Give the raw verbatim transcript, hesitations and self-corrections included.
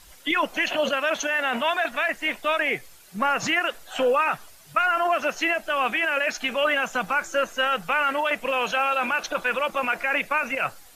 И отлично завършване на номер двадесет и втори Мазир Сола. два на нула за синята лавина. Левски води на Сабак с два на нула и продължава да мачка в Европа, макар и в Азия.